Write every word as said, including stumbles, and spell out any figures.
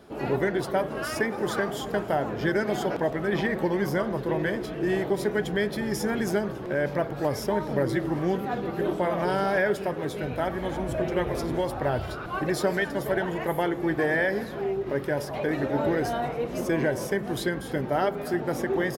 O governo do Estado cem por cento sustentável, gerando a sua própria energia, economizando naturalmente e, consequentemente, sinalizando é, para a população e para o Brasil e para o mundo que o Paraná é o Estado mais sustentável e nós vamos continuar com essas boas práticas. Inicialmente, nós faremos um trabalho com o I D R para que a Secretaria de Agricultura seja cem por cento sustentável, precisa dar sequência